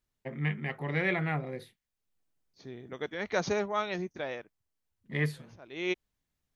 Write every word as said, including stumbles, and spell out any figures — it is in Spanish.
Me, me acordé de la nada de eso. Sí, lo que tienes que hacer, Juan, es distraer. Eso. Salir.